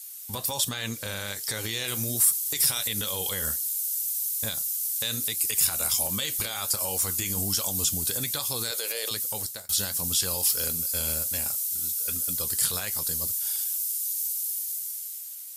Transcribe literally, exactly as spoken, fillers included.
wat was mijn uh, carrière move? Ik ga in de O R. Ja. En ik, ik ga daar gewoon mee praten over dingen hoe ze anders moeten. En ik dacht altijd redelijk overtuigd te zijn van mezelf. En, uh, nou ja, en, en dat ik gelijk had in wat...